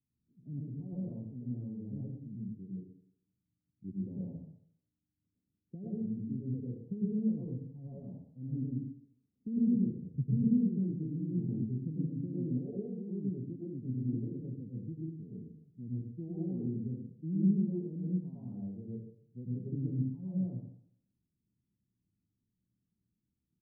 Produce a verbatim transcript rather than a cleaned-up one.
And how else in our relationship with God? Satan is the king of hell, and his fingerprints of evil that can be seen all through the scriptures in the witness of history, and the stories of evil empires that, that, that bring chaos